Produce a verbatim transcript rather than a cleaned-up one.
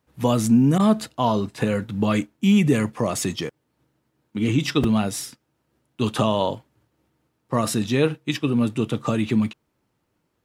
was not altered by either procedure. میگه هیچ کدوم از دوتا پروسیجر، هیچ کدوم از دوتا کاری که ما